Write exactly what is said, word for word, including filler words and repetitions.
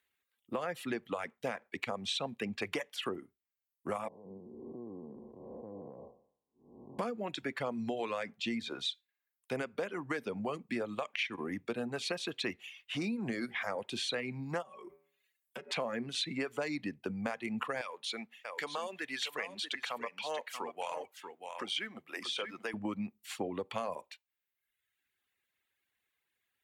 Life lived like that becomes something to get through, rather. If I want to become more like Jesus, then a better rhythm won't be a luxury but a necessity. He knew how to say no. At times, he evaded the madding crowds and commanded his friends to come apart for a while, presumably so that they wouldn't fall apart.